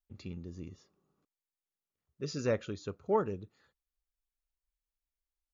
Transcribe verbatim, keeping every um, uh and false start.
nineteen disease. This is actually supported